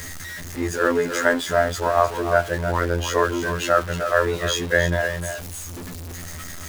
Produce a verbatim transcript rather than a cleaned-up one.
These early trench knives were often nothing more than shortened and sharpened army issue bayonets.